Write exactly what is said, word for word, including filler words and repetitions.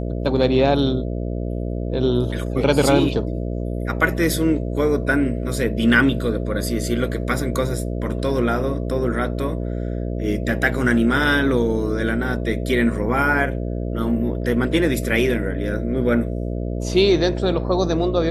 espectacularidad el, el, el, juego, el Red Dead Redemption. Sí. Aparte es un juego tan, no sé, dinámico, de por así decirlo, que pasan cosas por todo lado, todo el rato. Eh, te ataca un animal o de la nada te quieren robar, no, te mantiene distraído en realidad, muy bueno. Sí, dentro de los juegos de mundo abierto